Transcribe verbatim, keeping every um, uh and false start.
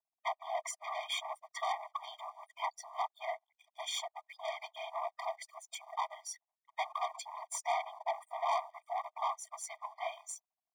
At the expiration of the time agreed on with Captain Lockyer, the ship appeared again on the coast with two others, and continued standing off and on before the pass for several days.